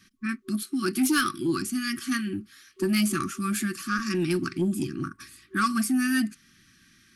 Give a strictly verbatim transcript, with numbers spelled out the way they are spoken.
还不错，就像我现在看的那小说是它还没完结嘛，然后我现在在